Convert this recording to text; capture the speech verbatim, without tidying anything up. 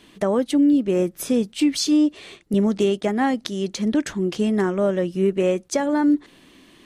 다오 중립의 체 줍시 니무데 갸나기 전도 총케 나로를 유베 짝람